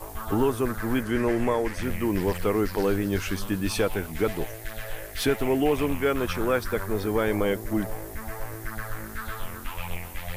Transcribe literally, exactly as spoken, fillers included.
Лозунг выдвинул Мао Цзэдун во второй половине шестидесятых годов. С этого лозунга началась так называемая культура.